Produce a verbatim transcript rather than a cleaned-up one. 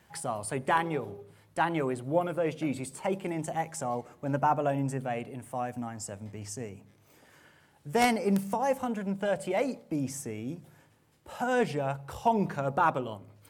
exile. So Daniel, Daniel is one of those Jews who's taken into exile when the Babylonians invade in five ninety-seven B C. Then in five thirty-eight B C, Persia conquer Babylon.